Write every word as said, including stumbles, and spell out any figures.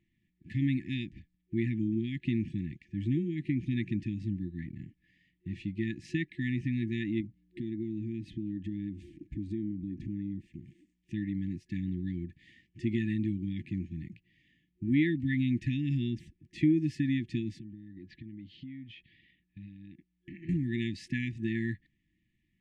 Coming up, we have a walk-in clinic. There's no walk-in clinic in Tellsonburg right now. If you get sick or anything like that, you got to go to the hospital or drive presumably twenty or thirty minutes down the road to get into a walk-in clinic. We are bringing telehealth to the city of Tellsonburg. It's going to be huge. Uh, we're going to have staff there